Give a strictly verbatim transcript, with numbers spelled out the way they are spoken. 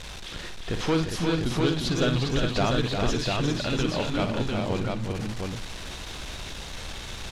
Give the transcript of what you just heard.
Der Vorsitzende begründete seinen Rücktritt damit, dass er sich mit anderen Aufgaben aufgaben wolle.